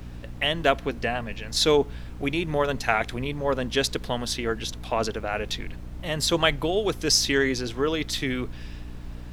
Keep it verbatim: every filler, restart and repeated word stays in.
end up with damage. And so we need more than tact. We need more than just diplomacy or just a positive attitude. And so my goal with this series is really to